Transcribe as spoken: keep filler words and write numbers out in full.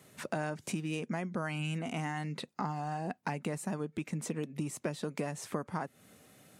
of T V Ate My Brain, and uh, I guess I would be considered the special guest for Pod